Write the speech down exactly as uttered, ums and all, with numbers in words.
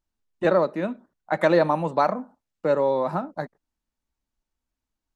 Tierra batida. Acá le llamamos barro, pero ajá.